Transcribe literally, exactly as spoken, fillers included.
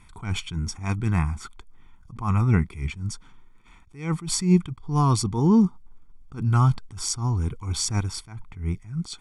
questions have been asked, upon other occasions, they have received a plausible, but not a solid or satisfactory answer.